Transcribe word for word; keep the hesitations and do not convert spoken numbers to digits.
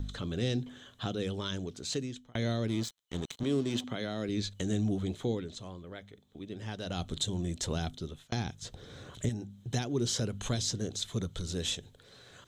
coming in, how they align with the city's priorities and the community's priorities, and then moving forward, it's all on the record. We didn't have that opportunity till after the fact. And that would have set a precedence for the position.